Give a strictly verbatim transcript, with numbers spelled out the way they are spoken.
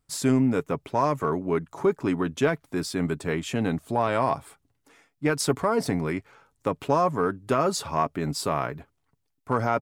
assumed that the plover would quickly reject this invitation and fly off. Yet surprisingly, the plover does hop inside. Perhaps